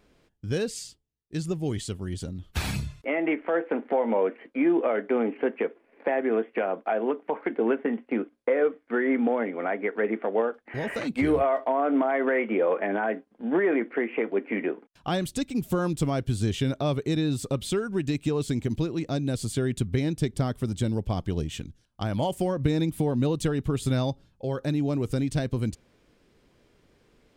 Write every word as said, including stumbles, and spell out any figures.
This is the voice of reason. Andy, first and foremost, you are doing such a fabulous job. I look forward to listening to you every morning when I get ready for work. Well, thank you. You are on my radio, and I really appreciate what you do. I am sticking firm to my position of it is absurd, ridiculous, and completely unnecessary to ban TikTok for the general population. I am all for banning for military personnel or anyone with any type of... Int-